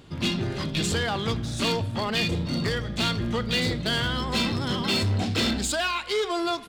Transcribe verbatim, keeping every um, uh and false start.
You say I look so funny every time you put me down. You say I even look